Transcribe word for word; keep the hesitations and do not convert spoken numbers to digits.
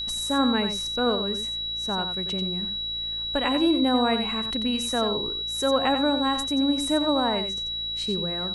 Some, I suppose, sobbed Virginia. But I didn't know I'd have to be so, so everlastingly civilized, she wailed.